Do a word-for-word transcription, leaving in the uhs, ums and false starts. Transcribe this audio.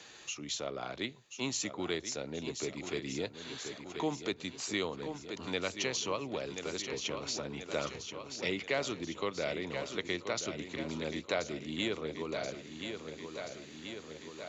sui salari, insicurezza nelle periferie, competizione nell'accesso al welfare e alla sanità. È il caso di ricordare inoltre che il tasso di criminalità degli irregolari